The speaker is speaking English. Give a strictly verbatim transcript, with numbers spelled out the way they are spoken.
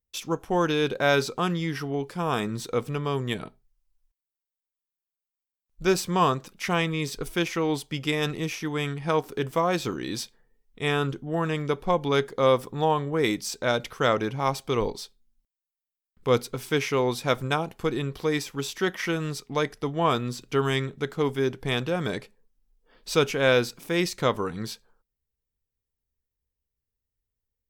reported as unusual kinds of pneumonia. This month, Chinese officials began issuing health advisories and warning the public of long waits at crowded hospitals. But officials have not put in place restrictions like the ones during the COVID pandemic, such as face coverings